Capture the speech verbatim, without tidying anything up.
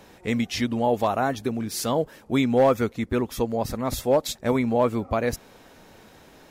emitido um alvará de demolição. O imóvel aqui, pelo que o senhor mostra nas fotos, é um imóvel, parece...